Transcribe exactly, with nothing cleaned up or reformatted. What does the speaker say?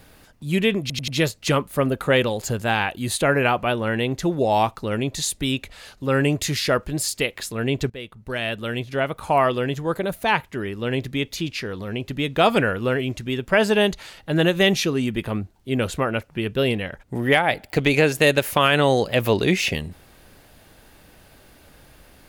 You didn't j- just jump from the cradle to that. You started out by learning to walk, learning to speak, learning to sharpen sticks, learning to bake bread, learning to drive a car, learning to work in a factory, learning to be a teacher, learning to be a governor, learning to be the president, and then eventually you become, you know, smart enough to be a billionaire. Right, because they're the final evolution.